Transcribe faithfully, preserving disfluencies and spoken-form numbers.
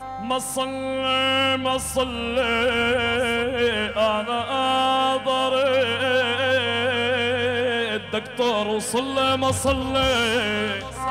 ما صلى ما صلى انا ضريت دكتور وصلى ما صلى